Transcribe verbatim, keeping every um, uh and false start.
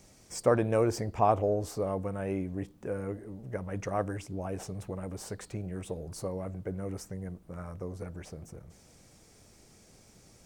Started noticing potholes uh, when I re uh, got my driver's license when I was sixteen years old. So I've been noticing uh, those ever since then.